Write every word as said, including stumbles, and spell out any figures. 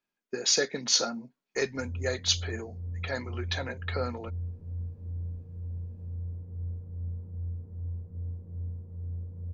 Their second son, Edmund Yates Peel, became a lieutenant colonel.